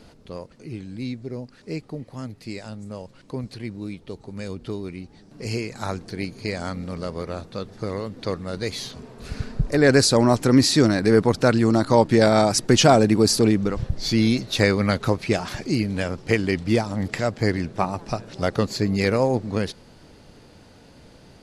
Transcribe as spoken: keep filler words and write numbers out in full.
il libro e con quanti hanno contribuito come autori e altri che hanno lavorato attorno ad esso. E lei adesso ha un'altra missione, deve portargli una copia speciale di questo libro. Sì, c'è una copia in pelle bianca per il Papa, la consegnerò.